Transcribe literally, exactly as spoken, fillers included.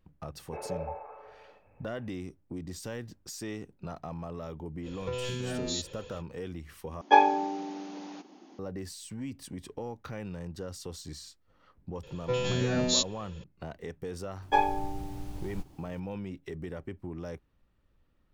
at fourteen. That day, we decide say na amala go be lunch, so we start am early for her. Amala dey sweet with all kind Naija sauces, but na my number one na epeza wey my mommy Ebira people like.